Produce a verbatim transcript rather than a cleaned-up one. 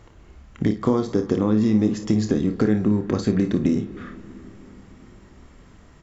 because the technology makes things that you couldn't do possibly today.